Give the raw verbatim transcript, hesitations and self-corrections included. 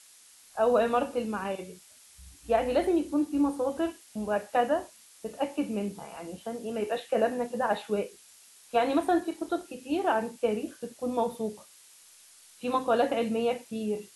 او عمارة المعابد. يعني لازم يكون في مصادر مؤكدة تتأكد منها، يعني عشان ايه ما يبقاش كلامنا كده عشوائي. يعني مثلا في كتب كتير عن التاريخ بتكون موثوقة، في مقالات علمية كتير،